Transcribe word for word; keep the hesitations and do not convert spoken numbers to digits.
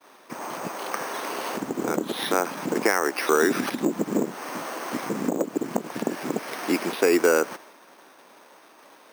That's uh, the garage roof. You can see the